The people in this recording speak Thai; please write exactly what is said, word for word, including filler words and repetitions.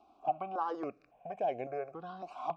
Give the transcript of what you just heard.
ผมเป็นลาหยุดไม่จ่ายเงินเดือนก็ได้ครับ